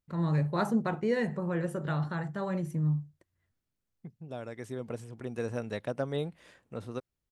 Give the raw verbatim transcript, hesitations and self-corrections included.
Como que jugás un partido y después volvés a trabajar. Está buenísimo. La verdad que sí me parece súper interesante. Acá también nosotros